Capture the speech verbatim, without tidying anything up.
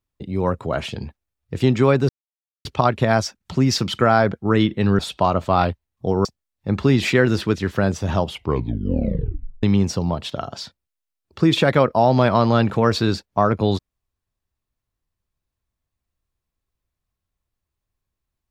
your question. If you enjoyed this podcast, please subscribe, rate, and review Spotify, or and please share this with your friends to help spread the word. It means so much to us. Please check out all my online courses, articles,